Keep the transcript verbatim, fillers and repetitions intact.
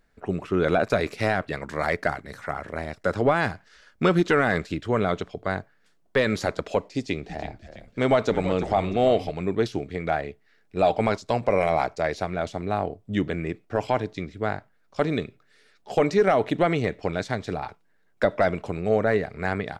คลุมเครือและใจแคบอย่างร้ายกาจในคราแรกแต่ทว่าเมื่อพิจารณาอย่างถี่ถ้วนแล้วจะพบว่าเป็นสัจพจน์ที่จริงแท้ไม่ว่าจะประเมินความโง่ของมนุษย์ไว้สูงเพียงใดเราก็มักจะต้องประหลาดใจซ้ำแล้วซ้ำเล่าอยู่เป็นนิดเพราะข้อเท็จจริงที่ว่าข้อที่หนึ่งคนที่เราคิดว่ามีเหตุผลและชาญฉลาดกลับกลายเป็นคนโง่ได้อย่างน่าไม่อา